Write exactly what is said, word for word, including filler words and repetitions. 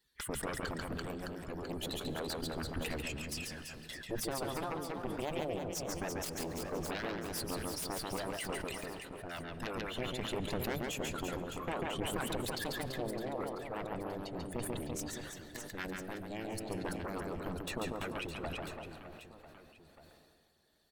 Therapeutic intervention approach, in fact, it was tested in Europe throughout the nineteen fifties and used in the two approaches.